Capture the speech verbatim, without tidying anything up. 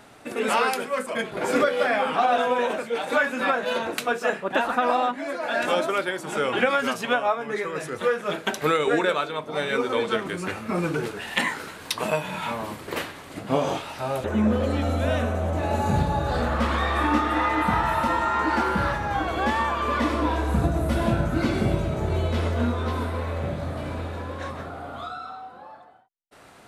아, 수고했어. 수고했다, 야. 아, 수고했어, 수고했어. 어땠어, 칼로? 아, 전화 재밌었어요. 이러면서 집에 가면 되겠네. 수고했어. 오늘 올해 마지막 공연이었는데 너무 재밌게 했어요. 아, 아, 아.